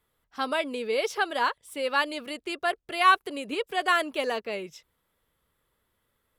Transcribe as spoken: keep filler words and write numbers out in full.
हमर निवेश हमरा सेवानिवृत्ति पर पर्याप्त निधि प्रदान कयलक अछि।